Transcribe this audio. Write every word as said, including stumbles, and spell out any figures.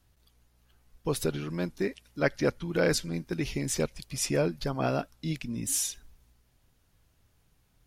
Posteriormente, la criatura es una inteligencia artificial llamada Ignis.